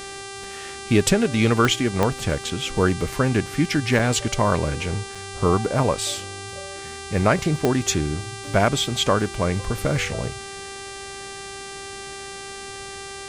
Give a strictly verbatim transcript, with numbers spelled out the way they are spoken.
He attended the University of North Texas, where he befriended future jazz guitar legend Herb Ellis. In nineteen forty-two, Babison started playing professionally.